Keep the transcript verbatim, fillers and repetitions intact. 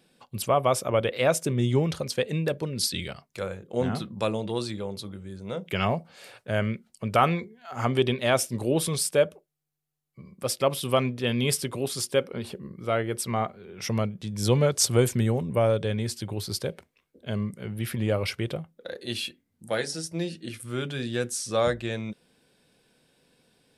Und zwar war es aber der erste Millionentransfer in der Bundesliga. Geil. Und ja. Ballon d'Or-Sieger und so gewesen, ne? Genau. Ähm, und dann haben wir den ersten großen Step. Was glaubst du, wann der nächste große Step? Ich sage jetzt mal schon mal die Summe. zwölf Millionen war der nächste große Step. Ähm, wie viele Jahre später? Ich weiß es nicht. Ich würde jetzt sagen